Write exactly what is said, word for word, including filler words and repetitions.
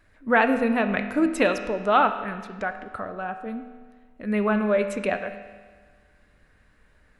Rather than have my coattails pulled off, answered Doctor Carr, laughing, and they went away together.